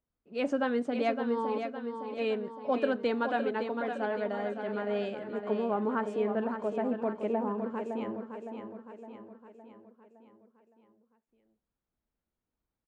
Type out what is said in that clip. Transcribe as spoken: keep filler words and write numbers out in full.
Y eso también sería eso como, también sería como en otro tema también a conversar, ¿verdad? El tema de, de cómo vamos haciendo las cosas y por qué las vamos haciendo.